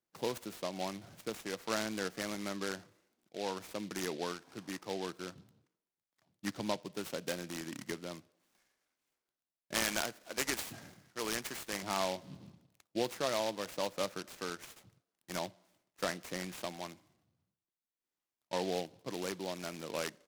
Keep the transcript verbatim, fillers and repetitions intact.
close to someone, especially a friend or a family member or somebody at work, could be a coworker, you come up with this identity that you give them. And I, I think it's really interesting how we'll try all of our self-efforts first, you know, try and change someone. Or we'll put a label on them that, like,